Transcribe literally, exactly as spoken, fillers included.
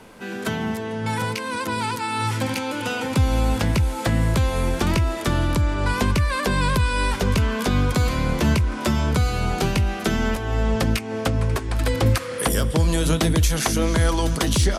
Я помню тот вечер, шумел у причала.